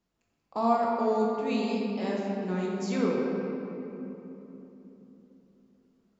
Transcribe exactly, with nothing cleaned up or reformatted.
R O three F nine zero.